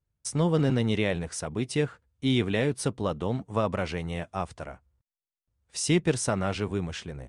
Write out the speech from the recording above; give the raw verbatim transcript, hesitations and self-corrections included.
основаны на нереальных событиях и являются плодом воображения автора. Все персонажи вымышлены.